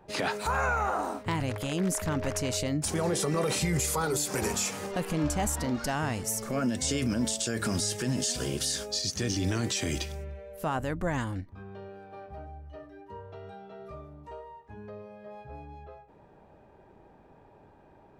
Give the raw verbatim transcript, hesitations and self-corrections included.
At a games competition, to be honest, I'm not a huge fan of spinach. A contestant dies. Quite an achievement to choke on spinach leaves. This is deadly nightshade. Father Brown.